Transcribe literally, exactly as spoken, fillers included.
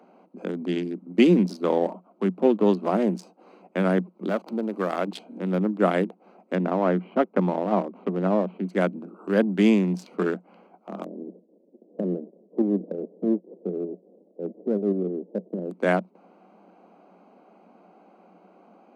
the beans, though, we pulled those vines, and I left them in the garage and let them dry, and now I've shucked them all out. So now she's got red beans for um, some food or soup or, or chili or something like that.